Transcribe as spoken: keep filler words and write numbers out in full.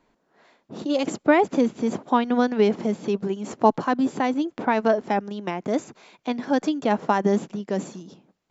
he expressed his disappointment with his siblings for publicising private family matters and hurting their father's legacy